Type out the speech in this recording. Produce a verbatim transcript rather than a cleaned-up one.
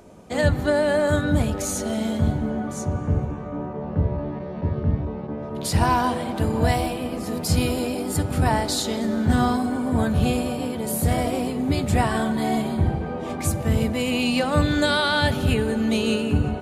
Never makes sense. Tidal waves of tears are crashing. No one here to save me drowning. 'Cause baby, you're not here with me.